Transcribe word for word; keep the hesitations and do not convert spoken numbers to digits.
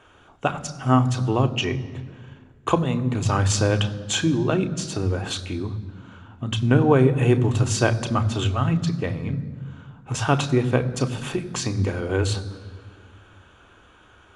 That art of logic, coming, as I said, too late to the rescue, and no way able to set matters right again, has had the effect of fixing errors